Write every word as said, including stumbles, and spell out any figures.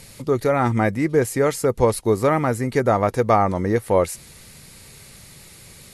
دکتر احمدی، بسیار سپاسگزارم از اینکه دعوت برنامه فارسی